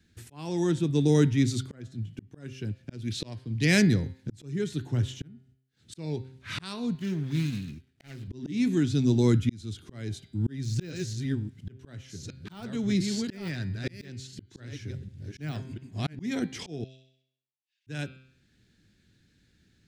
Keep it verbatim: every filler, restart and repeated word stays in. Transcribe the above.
followers of the Lord Jesus Christ into depression, as we saw from Daniel. And so here's the question. So how do we, as believers in the Lord Jesus Christ, resist depression? How do we stand against depression? Now, we are told that